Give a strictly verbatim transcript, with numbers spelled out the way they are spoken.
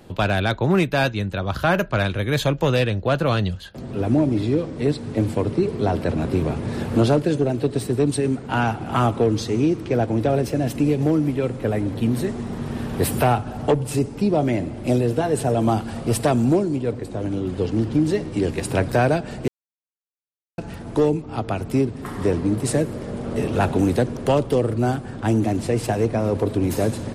para la comunitat i en treballar para el regreso al poder en quatre anys. La meva missió és enfortir l'alternativa. Nosaltres durant tot aquest temps hem aconseguit que la Comunitat Valenciana estigui molt millor que l'any quinze, està objectivament en les dades a la mà, està molt millor que estava en el dos mil quinze i el que es tracta ara és com a partir del vint-i-set la comunitat pot tornar a enganxar aquesta dècada d'oportunitats